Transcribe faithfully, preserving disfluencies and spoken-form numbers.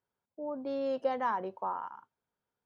พูดดี แกด่าดีกว่า